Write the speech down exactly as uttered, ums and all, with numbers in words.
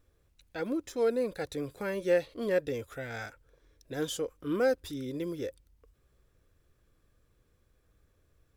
Amutuo ne nkatenkwan yɛ nyɛ den koraa, nanso mmaa pii nim yɛ.